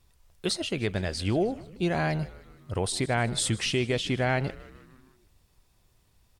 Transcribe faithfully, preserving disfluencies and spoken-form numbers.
Összességében ez jó irány, rossz irány, szükséges irány.